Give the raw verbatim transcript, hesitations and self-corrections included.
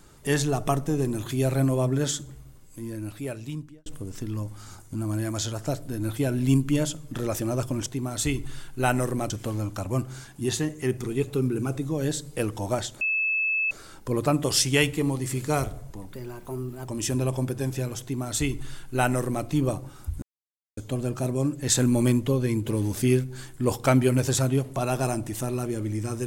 es la parte de energías renovables y energías limpias, por decirlo de una manera más exacta, de energías limpias relacionadas con el estima así la norma del sector del carbón. Y ese, el proyecto emblemático es el COGAS. Por lo tanto, si hay que modificar, porque la, la Comisión de la Competencia lo estima así, la normativa del sector del carbón, es el momento de introducir los cambios necesarios para garantizar la viabilidad de